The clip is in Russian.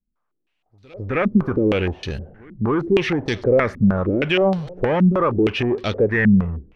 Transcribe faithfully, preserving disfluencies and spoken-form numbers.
Здравствуйте, товарищи! Вы слушаете Красное радио Фонда Рабочей Академии.